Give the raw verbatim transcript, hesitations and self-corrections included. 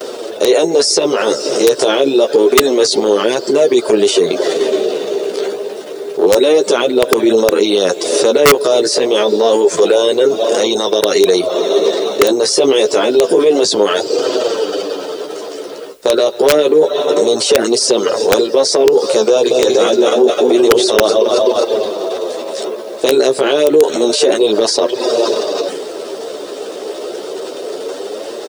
أي أن السمع يتعلق بالمسموعات لا بكل شيء، ولا يتعلق بالمرئيات، فلا يقال سمع الله فلانا أي نظر إليه، لأن السمع يتعلق بالمسموعات. فالأقوال من شأن السمع، والبصر كذلك يتعلق بالمبصرات، فالأفعال من شأن البصر.